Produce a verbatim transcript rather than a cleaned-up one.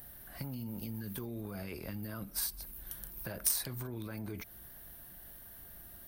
hanging in the doorway announced that several languages